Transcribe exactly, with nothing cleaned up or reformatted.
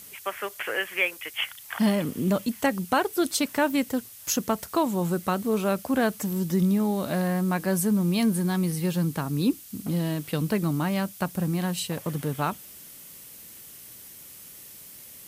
sposób zwieńczyć. No i tak bardzo ciekawie to przypadkowo wypadło, że akurat w dniu magazynu Między nami zwierzętami, piątego maja, ta premiera się odbywa.